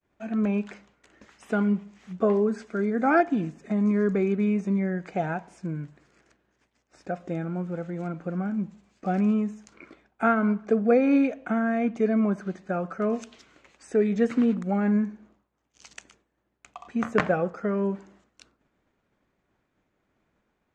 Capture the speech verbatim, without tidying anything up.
how to make some bows for your doggies and your babies and your cats and stuffed animals, whatever you want to put them on, bunnies. Um, the way I did them was with Velcro. So you just need one piece of Velcro.